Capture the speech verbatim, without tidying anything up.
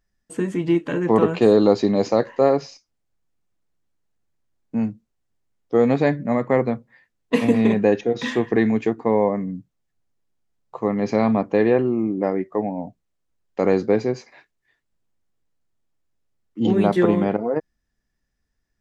Sencillitas de todas. Porque las inexactas, mm, pues no sé, no me acuerdo. Eh, de hecho, sufrí mucho con, con esa materia, la vi como tres veces y Uy, la yo, primera vez